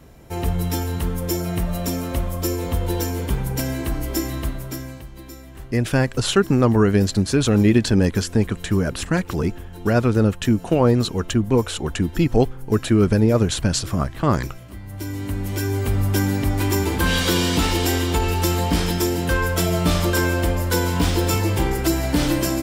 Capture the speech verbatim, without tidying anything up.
In fact, a certain number of instances are needed to make us think of two abstractly, rather than of two coins, or two books, or two people, or two of any other specified kind.